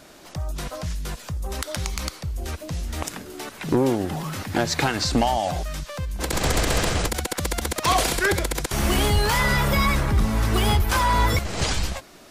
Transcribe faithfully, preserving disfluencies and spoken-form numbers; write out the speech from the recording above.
Ooh, that's kind of small. Oh, nigga!